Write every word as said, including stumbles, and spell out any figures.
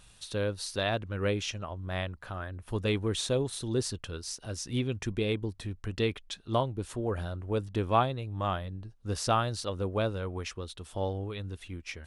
serves the admiration of mankind, for they were so solicitous as even to be able to predict long beforehand with divining mind the signs of the weather which was to follow in the future.